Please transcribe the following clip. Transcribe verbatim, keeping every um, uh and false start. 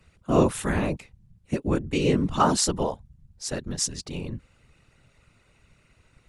"Oh, Frank, it would be impossible," said Missus Dean.